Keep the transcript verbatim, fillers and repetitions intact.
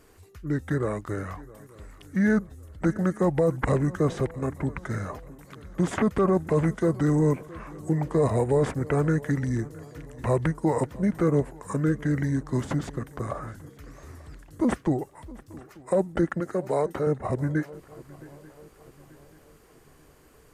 लेकर आ गया। ये देखने का बाद भाभी का सपना टूट गया। दूसरी तरफ भाभी का देवर उनका हवास मिटाने के लिए भाभी को अपनी तरफ आने के लिए कोशिश करता है। दोस्तों अब देखने का बात है भाभी ने